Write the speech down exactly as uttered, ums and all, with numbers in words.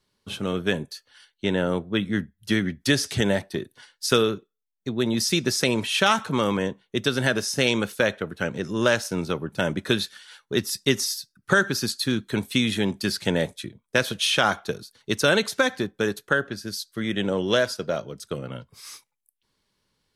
event, you know, but you're, you're disconnected. So when you see the same shock moment, it doesn't have the same effect over time. It lessens over time because it's its purpose is to confuse you and disconnect you. That's what shock does. It's unexpected, but its purpose is for you to know less about what's going on.